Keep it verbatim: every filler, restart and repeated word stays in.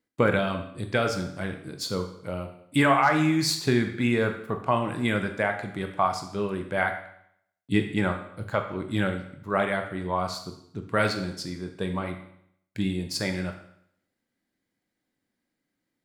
but um, it doesn't. I, so, uh, you know, I used to be a proponent, you know, that that could be a possibility back, you, you know, a couple of, you know, right after he lost the, the presidency, that they might be insane enough